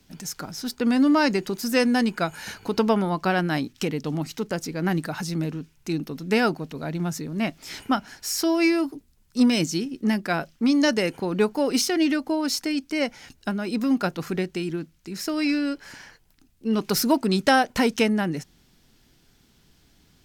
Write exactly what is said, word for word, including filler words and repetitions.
ですか。そして目の前で突然何か言葉もわからないけれども人たちが何か始めるっていうのと出会うことがありますよね。まあそういうイメージ、なんかみんなでこう旅行一緒に旅行をしていてあの異文化と触れているっていうそういうのとすごく似た体験なんです。